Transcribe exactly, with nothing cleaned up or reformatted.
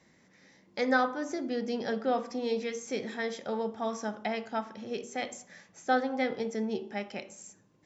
in the opposite building a group of teenagers sit hunched over piles of aircraft headsets slotting them into neat packets